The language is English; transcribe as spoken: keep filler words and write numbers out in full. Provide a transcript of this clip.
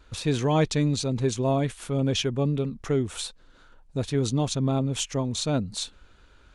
His writings and his life furnish abundant proofs that he was not a man of strong sense.